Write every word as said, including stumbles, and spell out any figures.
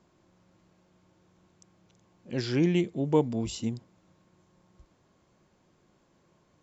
жили у бабуси